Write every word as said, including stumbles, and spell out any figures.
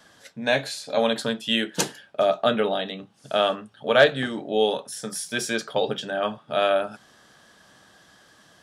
Next, I want to explain to you uh, underlining. Um, what I do, well, since this is college now, uh,